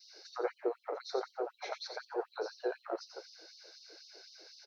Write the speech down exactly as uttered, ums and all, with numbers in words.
historiky, profesorky na Šumské univerzitě v Praze.